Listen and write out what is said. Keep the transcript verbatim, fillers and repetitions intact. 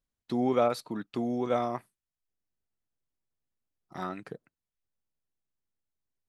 pittura, scultura, anche.